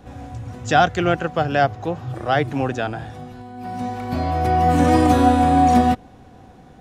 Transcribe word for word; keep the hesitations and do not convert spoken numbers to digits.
चार किलोमीटर पहले आपको राइट मोड़ जाना है।